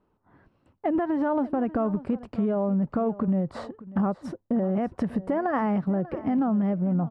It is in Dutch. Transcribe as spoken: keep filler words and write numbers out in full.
En dat is alles wat ik over Kitty Creole en de coconuts had, uh, heb te vertellen eigenlijk. En dan hebben we nog